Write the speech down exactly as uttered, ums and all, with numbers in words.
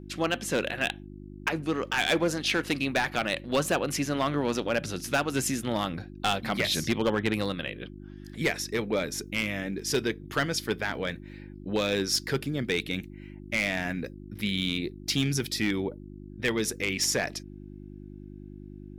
It's one episode, and I, I, literally, I wasn't sure thinking back on it. Was that one season long, or was it one episode? So that was a season-long uh, competition. Yes. People that were getting eliminated. Yes, it was. And so the premise for that one was cooking and baking, and the teams of two, there was a set